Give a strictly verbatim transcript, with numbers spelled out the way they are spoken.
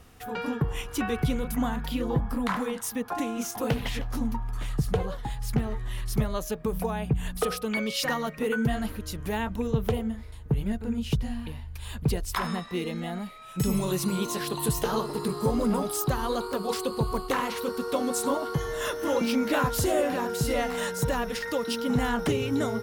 Тебе кинут в могилу грубые цветы из твоих же клумб. Смело, смело, смело забывай все, что намечтал о переменах. У тебя было время, время помечтать. В детстве на переменах думал измениться, чтоб все стало по-другому, но устал от того, что попадаешь в этот омут снова. Впрочем, как все, как все, ставишь точки над «и», но